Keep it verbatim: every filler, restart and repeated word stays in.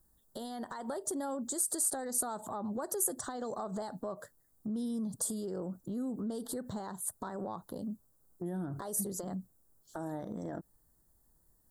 And I'd like to know, just to start us off, um, what does the title of that book mean to you? You make your path by walking. Yeah. Hi, Suzanne. I, uh,